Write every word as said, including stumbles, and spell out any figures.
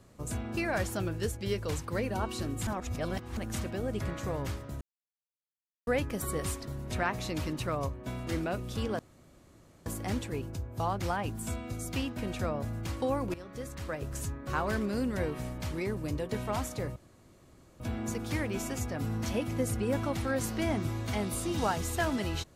Here are some of this vehicle's great options: electronic stability control, brake assist, traction control, remote keyless entry, fog lights, speed control, four-wheel disc brakes, power moonroof, rear window defroster, security system. Take this vehicle for a spin and see why so many